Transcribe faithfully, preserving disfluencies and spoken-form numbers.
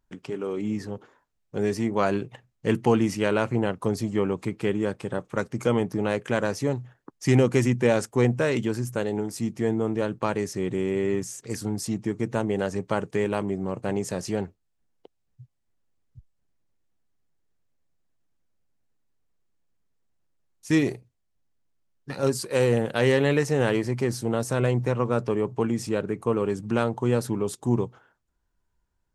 el que lo hizo. Entonces igual el policía a la final consiguió lo que quería, que era prácticamente una declaración. Sino que si te das cuenta, ellos están en un sitio en donde al parecer es, es un sitio que también hace parte de la misma organización. Sí, es, eh, ahí en el escenario dice que es una sala de interrogatorio policial de colores blanco y azul oscuro.